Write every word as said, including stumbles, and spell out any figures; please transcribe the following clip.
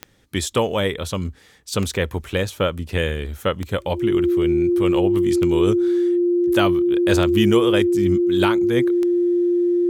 består af, og som, som skal på plads, før vi kan, før vi kan opleve det på en, på en overbevisende måde. Der, altså, vi er nået rigtig langt, ikke?